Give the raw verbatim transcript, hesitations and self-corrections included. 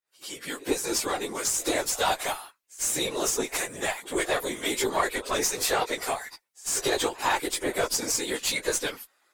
Keep your business running with Stamps dot com. Seamlessly connect with every major marketplace and shopping cart. Schedule package pickups and see your cheapest and